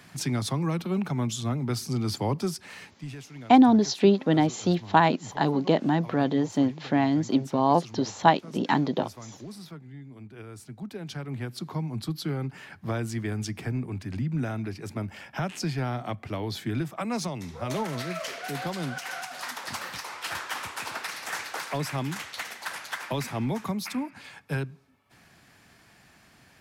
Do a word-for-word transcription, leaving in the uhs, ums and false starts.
Singer-Songwriterin, kann man so sagen, im besten Sinne des Wortes. And on the street, when I see fights, I will get my brothers and friends involved to side the underdogs. Es war ein großes Vergnügen und es äh, ist eine gute Entscheidung, herzukommen und zuzuhören, weil Sie werden sie kennen und die lieben lernen. Vielleicht erstmal ein herzlicher Applaus für Liv Andersson. Hallo, willkommen. Aus, Ham- aus Hamburg kommst du. Äh,